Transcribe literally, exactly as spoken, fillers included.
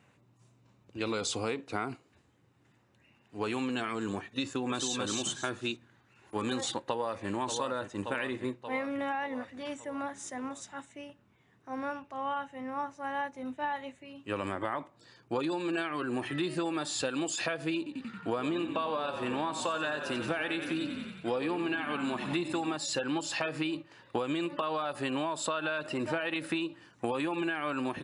يلا يا صهيب تعال. ويمنع المحدث مس المصحف ومن طواف وصلاة فاعرفي. ويمنع المحدث مس المصحف ومن طواف وصلاة فاعرفي. يلا مع بعض. ويمنع المحدث مس المصحف ومن طواف وصلاة فاعرفي. ويمنع المحدث مس المصحف ومن طواف وصلاة فاعرفي. ويمنع المحدث